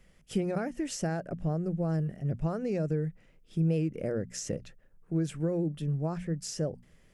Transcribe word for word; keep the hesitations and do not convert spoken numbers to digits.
King Arthur sat upon the one, and upon the other he made Eric sit, who was robed in watered silk.